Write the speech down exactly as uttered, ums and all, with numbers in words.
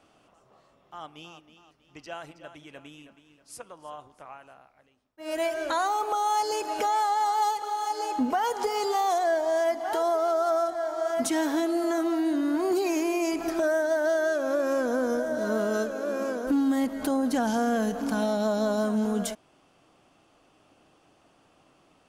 आमीन बिजाहि नबील अमीन सल्लल्लाहु तआला अलैहि। मेरे आमाल का बदला तो जहन्नम ही था, मैं तो जाता मुझे